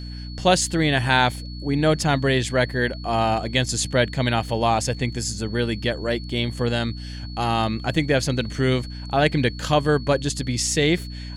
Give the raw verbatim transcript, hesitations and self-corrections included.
plus three and a half. We know Tom Brady's record uh, against the spread coming off a loss. I think this is a really get-right game for them. Um, I think they have something to prove. I like him to cover, but just to be safe,